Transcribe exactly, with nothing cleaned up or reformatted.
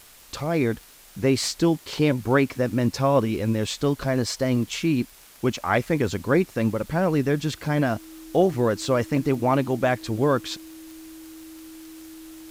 tired, they still can't break that mentality, and they're still kind of staying cheap, which I think is a great thing, but apparently they're just kind of over it, so I think they want to go back to work.